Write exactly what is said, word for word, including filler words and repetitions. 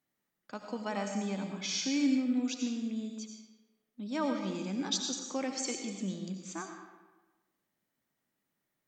какого размера машину нужно иметь. Но я уверена, что скоро все изменится.